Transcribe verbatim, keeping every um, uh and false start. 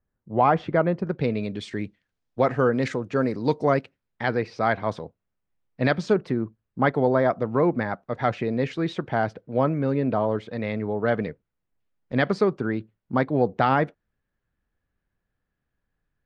why she got into the painting industry, what her initial journey looked like as a side hustle. In episode two, Michael will lay out the roadmap of how she initially surpassed one million dollars in annual revenue. In episode three, Michael will dive